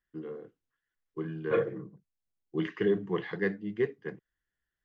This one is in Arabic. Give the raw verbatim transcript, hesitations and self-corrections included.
وال والكريب والحاجات دي جدًا.